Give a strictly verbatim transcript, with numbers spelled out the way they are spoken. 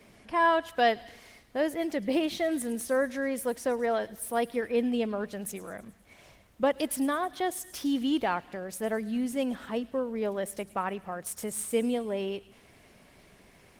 couch, but those intubations and surgeries look so real, it's like you're in the emergency room. But it's not just T V doctors that are using hyper-realistic body parts to simulate